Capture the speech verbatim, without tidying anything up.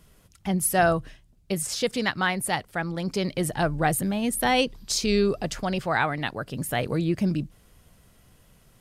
And so it's shifting that mindset from LinkedIn is a resume site to a twenty-four hour networking site where you can be